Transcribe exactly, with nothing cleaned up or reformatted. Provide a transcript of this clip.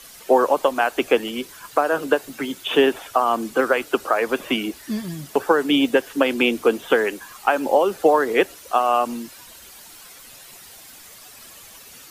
or automatically, parang that breaches um, the right to privacy. Mm-mm. So for me, that's my main concern. I'm all for it. Um,